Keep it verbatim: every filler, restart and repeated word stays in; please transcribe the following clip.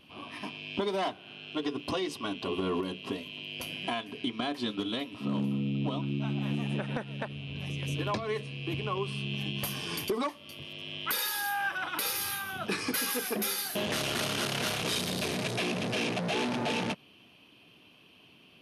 Look at that. Look at the placement of the red thing. And imagine the length of, well, you know what it is? Big nose. Here we go.